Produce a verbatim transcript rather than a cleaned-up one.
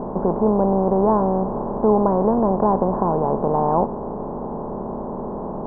สือพิมพ์วันนี้หรือยังดูไหมเรื่องนั้นกลายเป็นข่าวใหญ่ไปแล้ว